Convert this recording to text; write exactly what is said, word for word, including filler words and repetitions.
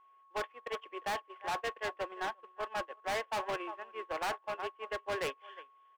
Vor fi precipitații slabe, predominant sub formă de ploaie, favorizând izolat condiții de polei.